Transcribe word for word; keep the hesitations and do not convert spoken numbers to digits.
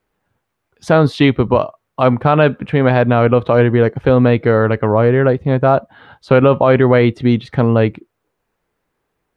it sounds stupid, but I'm kind of between my head now. I'd love to either be like a filmmaker or like a writer, like thing like that. So I'd love either way to be just kind of like